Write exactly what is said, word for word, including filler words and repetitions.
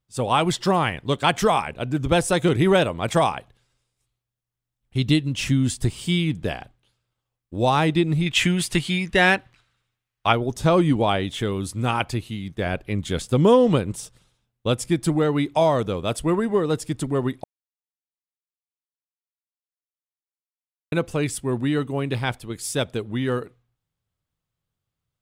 So I was trying. Look, I tried. I did the best I could. He read them. I tried. He didn't choose to heed that. Why didn't he choose to heed that? I will tell you why he chose not to heed that in just a moment. Let's get to where we are, though. That's where we were. Let's get to where we are. In a place where we are going to have to accept that we are